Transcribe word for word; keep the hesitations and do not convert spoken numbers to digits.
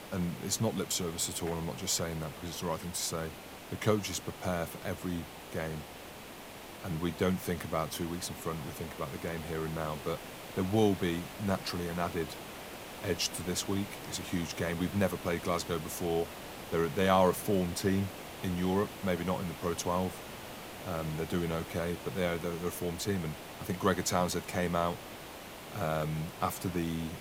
and it's not lip service at all, I'm not just saying that because it's the right thing to say. The coaches prepare for every game, and we don't think about two weeks in front, we think about the game here and now, but there will be naturally an added edge to this week. It's a huge game. We've never played Glasgow before. They're, they are a form team in Europe, maybe not in the Pro twelve. Um, they're doing okay, but they're, they're, they're a form team, and I think Gregor Townsend came out um, after the